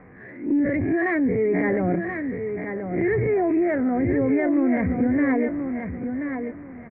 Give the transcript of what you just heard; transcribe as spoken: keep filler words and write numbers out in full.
impresionante de calor. Pero ese gobierno, ese gobierno nacional,